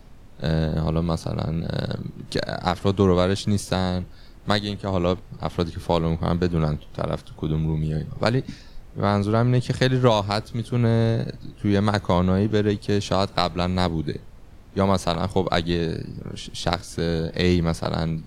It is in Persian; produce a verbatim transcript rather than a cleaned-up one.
حالا مثلا که افراد دور و برش نیستن، مگه اینکه حالا افرادی که فالو میکنن بدونن تو طرف تو کدوم رو میای. ولی منظورم اینه که خیلی راحت میتونه توی مکانایی بره که شاید قبلا نبوده. یا مثلا خب اگه شخص A مثلا